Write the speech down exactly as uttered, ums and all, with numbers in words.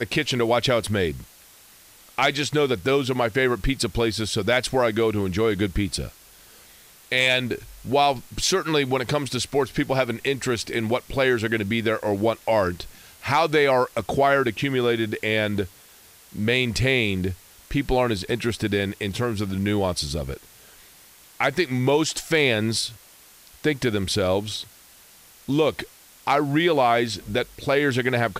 a kitchen to watch how it's made. I just know that those are my favorite pizza places, so that's where I go to enjoy a good pizza. And while certainly when it comes to sports, people have an interest in what players are going to be there or what aren't, how they are acquired, accumulated, and maintained, people aren't as interested in in terms of the nuances of it. I think most fans think to themselves, look, I realize that players are going to have